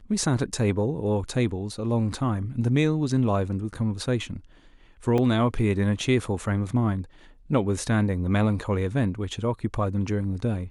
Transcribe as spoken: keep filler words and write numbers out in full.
We sat at table, or tables, a long time, and the meal was enlivened with conversation, for all now appeared in a cheerful frame of mind, notwithstanding the melancholy event which had occupied them during the day.